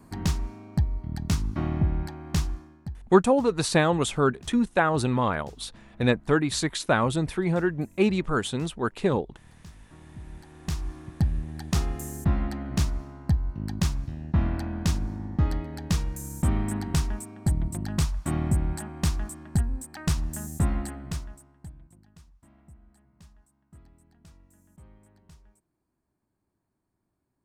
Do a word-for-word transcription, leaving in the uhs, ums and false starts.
We're told that the sound was heard two thousand miles and that thirty-six thousand three hundred eighty persons were killed.